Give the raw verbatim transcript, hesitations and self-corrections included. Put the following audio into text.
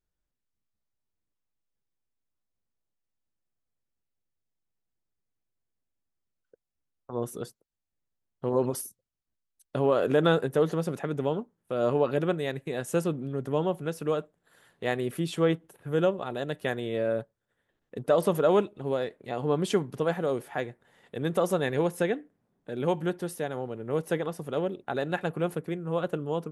خلاص قشطة. هو بص، هو اللي انا انت قلت مثلا بتحب الدراما، فهو غالبا يعني اساسه انه دراما في نفس الوقت، يعني في شويه فيلر على انك يعني آه، انت اصلا في الاول هو يعني هما مشوا بطريقه حلوه قوي في حاجه، ان انت اصلا يعني هو اتسجن، اللي هو بلوت تويست يعني عموما، ان هو اتسجن اصلا في الاول على ان احنا كلنا فاكرين ان هو قتل مراته